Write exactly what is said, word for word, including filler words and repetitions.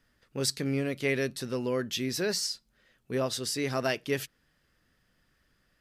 was communicated to the Lord Jesus. We also see how that gift